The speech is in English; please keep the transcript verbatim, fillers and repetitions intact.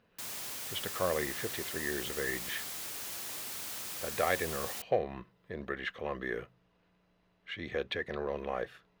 Mister Carley, fifty-three years of age, uh, died in her home in British Columbia. She had taken her own life.